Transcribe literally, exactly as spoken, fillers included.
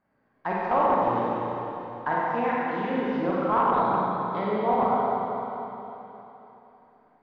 I told you, I can't use your column anymore.